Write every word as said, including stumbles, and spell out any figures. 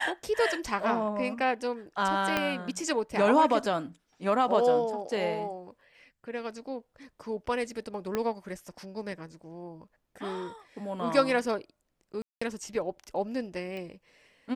키도 좀 작아. 어. 그러니까 좀 첫째에 아, 미치지 못해. 열화 아무리 그래도 버전. 열화 버전, 어, 첫째. 어. 그래가지고 그 오빠네 집에 또 막 놀러 가고 그랬어. 궁금해가지고 그 어머나. 의경이라서 의경이라서 집에 없, 없는데 응,